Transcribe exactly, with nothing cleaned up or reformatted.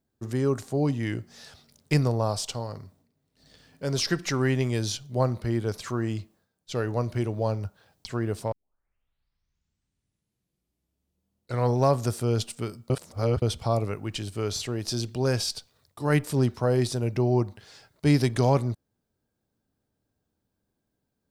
revealed for you in the last time. And the scripture reading is First Peter three, sorry, First Peter one, three to five. And I love the first, first part of it, which is verse three. It says, blessed, gratefully praised and adored be the God and